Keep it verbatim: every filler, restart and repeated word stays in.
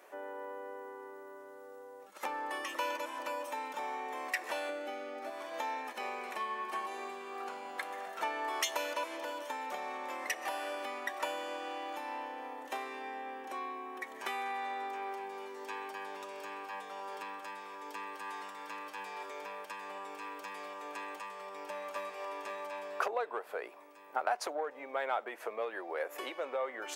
Calligraphy. Now that's a word you may not be familiar with, even though you're